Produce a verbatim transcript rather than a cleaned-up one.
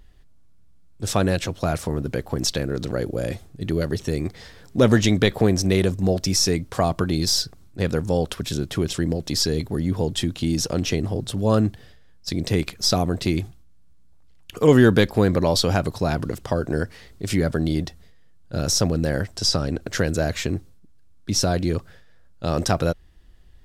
the financial platform of the Bitcoin standard the right way. They do everything leveraging Bitcoin's native multi-sig properties. They have their vault, which is a two or three multi-sig where you hold two keys, Unchained holds one. So you can take sovereignty over your Bitcoin, but also have a collaborative partner if you ever need uh, someone there to sign a transaction beside you. Uh, on top of that,